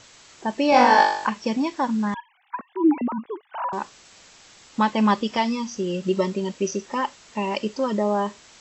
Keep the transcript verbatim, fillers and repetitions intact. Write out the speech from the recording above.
Tapi ya akhirnya karena matematikanya sih dibandingkan fisika, kayak itu adalah